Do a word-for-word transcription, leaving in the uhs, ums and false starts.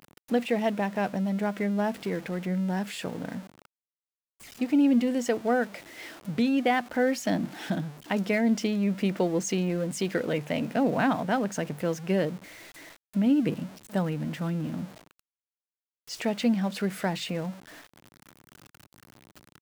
Lift your head back up and then drop your left ear toward your left shoulder. You can even do this at work. Be that person. I guarantee you people will see you and secretly think, oh wow, that looks like it feels good. Maybe they'll even join you. Stretching helps refresh you.